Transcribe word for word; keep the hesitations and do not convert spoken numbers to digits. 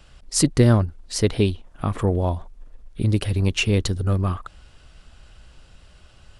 "Sit down," said he, after a while, indicating a chair to the nomarch.